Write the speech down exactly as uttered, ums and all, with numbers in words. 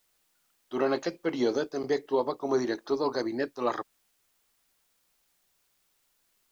Durant aquest període també actuava com a director del Gabinet de la República.